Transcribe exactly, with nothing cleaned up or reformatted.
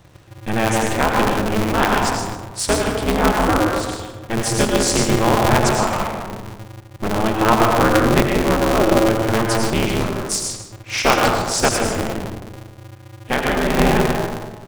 And as the captain came last, Sooty came out first, and stood receiving all hands by. When Ali Baba heard her making her code and pronouncing these words, "Shut, Sesame."